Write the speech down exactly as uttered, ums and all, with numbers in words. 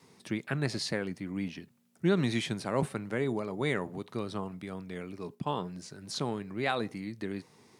to be unnecessarily rigid. Real musicians are often very well aware of what goes on beyond their little ponds, and so in reality there is